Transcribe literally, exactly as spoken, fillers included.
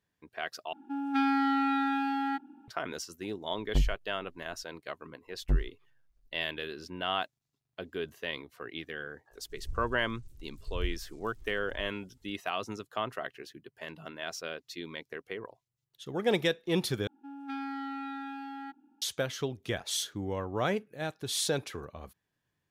impacts all time. This is the longest shutdown of NASA in government history, and it is not a good thing for either the space program, the employees who work there, and the thousands of contractors who depend on NASA to make their payroll. So we're going to get into this. Special guests who are right at the center of